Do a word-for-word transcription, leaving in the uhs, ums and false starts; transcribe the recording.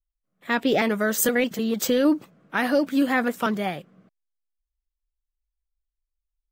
Happy anniversary to YouTube. I hope you have a fun day.